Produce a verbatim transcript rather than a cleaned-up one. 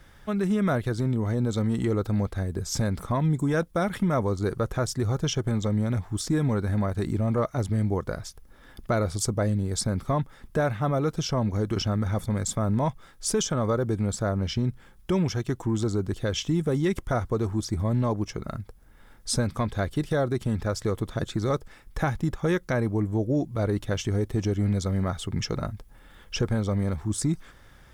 فرماندهی مرکزی نیروهای نظامی ایالات متحده سنتکام میگوید برخی مواضع و تسلیحات شبه نظامیان حوثی مورد حمایت ایران را از بین برده است. بر اساس بیانیه سنتکام در حملات شامگاه دوشنبه هفتم اسفند ماه سه شناور بدون سرنشین، دو موشک کروز ضد کشتی و یک پهپاد حوثی‌ها نابود شدند. سنتکام تاکید کرده که این تسلیحات و تجهیزات تهدیدهای قریب الوقوع برای کشتی‌های تجاری و نظامی محسوب می‌شدند. شبه نظامیان حوثی